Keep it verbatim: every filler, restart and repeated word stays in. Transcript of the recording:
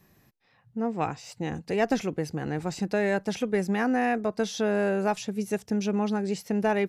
No właśnie, to ja też lubię zmiany. Właśnie to ja też lubię zmiany, bo też e, zawsze widzę w tym, że można gdzieś z tym dalej